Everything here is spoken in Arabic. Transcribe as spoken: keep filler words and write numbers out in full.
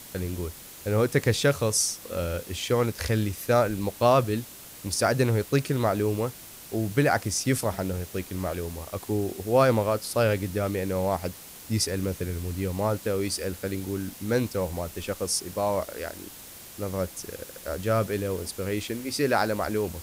خلينا نقول انه انت كشخص آه شلون تخلي المقابل مستعد انه يعطيك المعلومه وبالعكس يفرح انه يعطيك المعلومه. اكو هوايه مرات صايره قدامي انه واحد يسال مثلا المدير مالته او يسال خلينا نقول منتور مالته، شخص يباوع يعني نظره اعجاب له وانسبيريشن، يساله على معلومه